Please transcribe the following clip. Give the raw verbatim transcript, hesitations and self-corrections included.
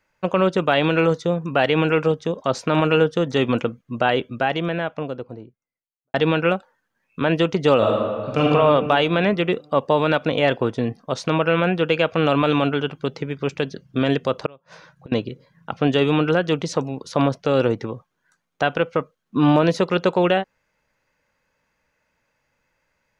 कौन रोचे वायुमंडल रोचो बारीमंडल रोचो अस्नमंडल रोचो जैवमंडल बारी मैंने आप देखते बारीमंडल मान जो जल आप वायु मैंने जो पवन आप एयर कहते अस्नमंडल मान जोटा कि आप नॉर्मल मंडल जो पृथ्वी पृष्ठ मेनली पत्थर को लेकिन आप जैवमंडल जो सब समस्त रही तापर मनुष्यकृत कौड़ा